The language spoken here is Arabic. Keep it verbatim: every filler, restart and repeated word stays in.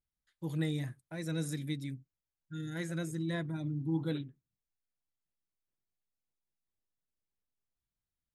اغنيه، عايز انزل فيديو، آه، عايز انزل لعبه من جوجل.